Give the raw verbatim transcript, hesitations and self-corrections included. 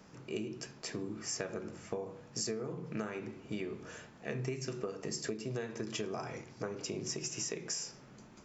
eight two seven four zero nine U and date of birth is twenty-ninth of July nineteen sixty-six.